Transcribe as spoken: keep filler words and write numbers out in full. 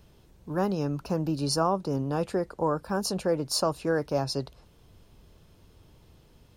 Rhenium can be dissolved in nitric or concentrated sulfuric acid.